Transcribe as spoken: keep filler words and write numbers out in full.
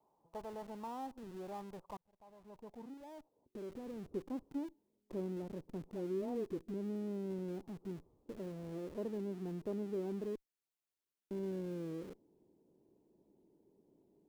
Todos los demás vieron desconcertados lo que ocurría, pero claro, en su caso, con la responsabilidad de que tiene a sus eh, órdenes montones de hombres, eh,